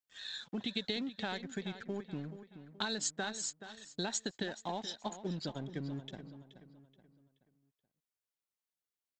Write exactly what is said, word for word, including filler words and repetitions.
Und die Gedenktage für die Toten, alles das lastete auch auf unseren Gemütern.